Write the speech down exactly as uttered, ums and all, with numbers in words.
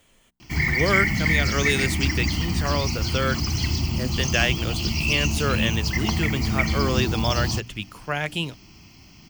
Word coming out earlier this week that King Charles the Third has been diagnosed with cancer and is believed to have been caught early. The monarch said to be cracking